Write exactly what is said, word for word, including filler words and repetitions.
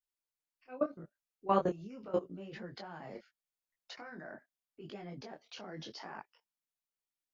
However, while the U-boat made her dive, "Turner" began a depth charge attack.